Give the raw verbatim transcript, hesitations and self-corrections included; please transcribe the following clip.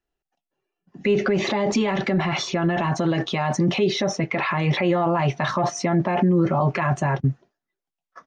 Bydd gweithredu argymhellion yr adolygiad yn ceisio sicrhau rheolaeth achosion barnwrol gadarn.